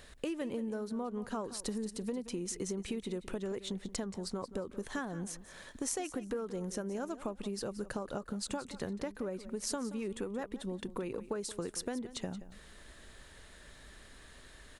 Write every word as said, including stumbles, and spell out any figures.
Even in those modern cults to whose divinities is imputed a predilection for temples not built with hands, the sacred buildings and the other properties of the cult are constructed and decorated with some view to a reputable degree of wasteful expenditure.